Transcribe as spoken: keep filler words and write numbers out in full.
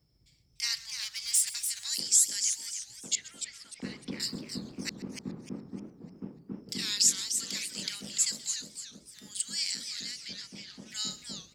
در مقابل سقف ما ایستاده بود. شروع به صحبت کرد. ترس و تهدیدآمیز خود موضوع اهانت به ناپلئون را